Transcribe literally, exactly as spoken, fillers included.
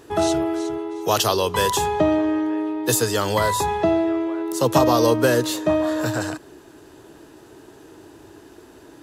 Watch out, little bitch. This is Young West. So pop out, little bitch.